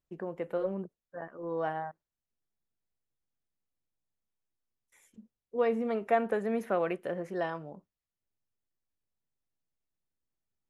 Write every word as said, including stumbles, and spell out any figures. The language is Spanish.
Y como que todo el mundo está, "Guau". Güey, sí me encanta, es de mis favoritas, así la amo.